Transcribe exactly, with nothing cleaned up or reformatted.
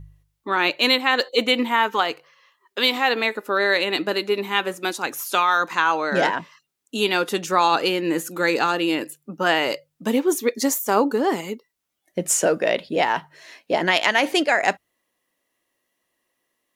Right. And it had, it didn't have like, I mean, it had America Ferrera in it, but it didn't have as much like star power, yeah. you know, to draw in this great audience. But, but it was re- just so good. It's so good. Yeah. Yeah. And I, and I think our episode